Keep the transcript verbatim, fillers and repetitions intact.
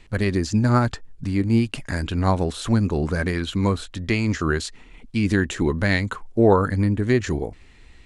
but it is not the unique and novel swindle that is most dangerous either to a bank or an individual.